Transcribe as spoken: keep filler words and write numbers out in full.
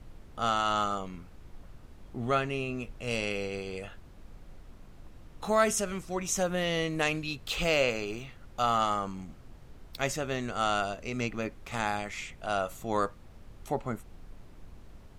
um, running a Core i seven forty-seven ninety K, um, i seven, uh, eight megabyte cache, uh, for four point